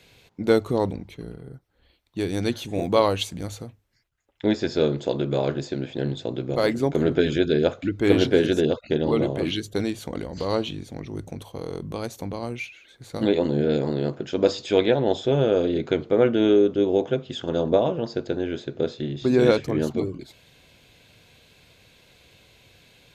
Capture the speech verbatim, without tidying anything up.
D'accord, donc il y, y en a qui vont au barrage, c'est bien ça. Oui, c'est ça, une sorte de barrage, les seizièmes de finale, une sorte de Par barrage. Comme exemple, le P S G d'ailleurs, qui- le comme le P S G P S G, c'est- d'ailleurs qui est allé en ouais, le barrage. P S G cette année, ils sont allés en barrage, ils ont joué contre euh, Brest en barrage, c'est ça? Oui, on a eu, on a eu un peu de chance. Bah, si tu regardes en soi, euh, il y a quand même pas mal de, de gros clubs qui sont allés en barrage hein, cette année. Je sais pas si, Bah, si il y tu avais a- attends, suivi un peu. laisse-moi laisse-